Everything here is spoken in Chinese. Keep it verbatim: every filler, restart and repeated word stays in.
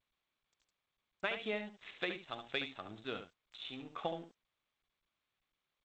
那一天非常非常热，晴空。